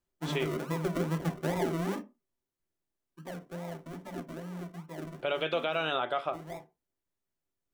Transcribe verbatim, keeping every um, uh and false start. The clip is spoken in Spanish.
Sí. ¿Pero qué tocaron en la caja?